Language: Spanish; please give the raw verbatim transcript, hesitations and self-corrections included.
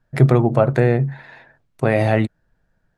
que preocuparte, pues, al